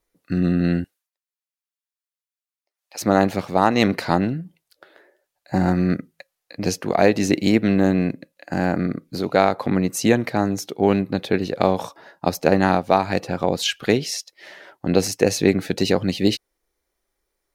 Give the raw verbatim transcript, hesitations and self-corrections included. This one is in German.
mh, dass man einfach wahrnehmen kann, ähm, dass du all diese Ebenen ähm, sogar kommunizieren kannst und natürlich auch aus deiner Wahrheit heraus sprichst. Und das ist deswegen für dich auch nicht wichtig.